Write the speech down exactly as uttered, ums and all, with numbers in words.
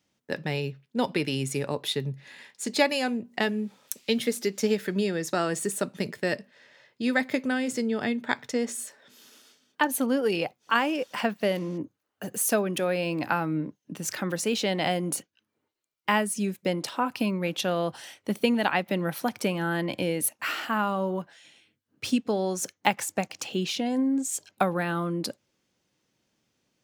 that may not be the easier option. So Jenny, I'm um, interested to hear from you as well. Is this something that you recognise in your own practice? Absolutely. I have been so enjoying um, this conversation. And as you've been talking, Rachel, the thing that I've been reflecting on is how people's expectations around